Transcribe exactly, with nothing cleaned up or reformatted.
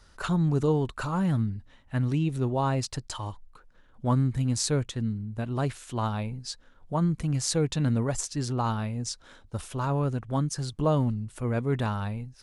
Come with old Chiron, and leave the wise to talk. One thing is certain, that life flies. One thing is certain, and the rest is lies. The flower that once has blown forever dies.